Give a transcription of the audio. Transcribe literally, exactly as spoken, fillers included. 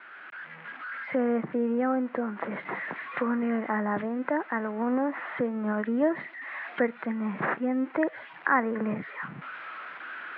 Se decidió entonces poner a la venta algunos señoríos pertenecientes a la Iglesia.